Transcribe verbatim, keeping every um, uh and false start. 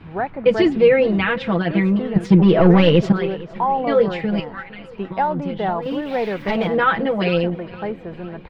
It's just very natural that there needs to be a way to like really truly organize the L D Bell Blue Raider band, and not in a way places in the